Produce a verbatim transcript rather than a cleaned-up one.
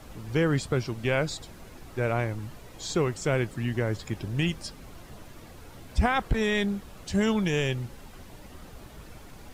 a very special guest that I am so excited for you guys to get to meet. Tap in, tune in,